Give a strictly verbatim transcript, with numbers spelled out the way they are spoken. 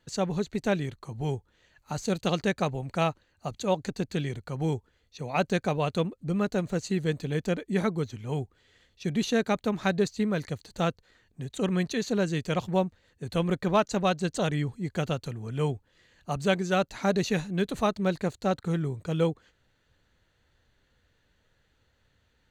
ሰብ ሆስፒታል ይርከቡ ዓሰርተ ክልተ ካብኦም ካ ኣብ ጽዑቕ ክትትል ይርከቡ ሸውዓተ ካብኣቶም ብመተንፈሲ ቬንቲሌተር ይሕገዙ ኣለዉ ሽዱሽተ ካብቶም ሓደስቲ መልከፍትታት ንጹር ምንጪ ስለ ዘይተረኽቦም እቶም ርክባት ሰባት ዘጻርዩ ይከታተልዎ ኣለዉ ኣብዛ ግዛት ሓደ ሽሕ ንጡፋት መልከፍትታት ክህልው ከለዉ